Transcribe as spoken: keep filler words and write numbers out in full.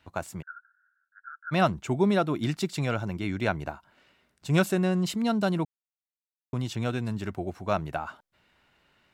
것 같습니다. 그러면 조금이라도 일찍 증여를 하는 게 유리합니다. 증여세는 십 년 단위로 돈이 증여됐는지를 보고 부과합니다.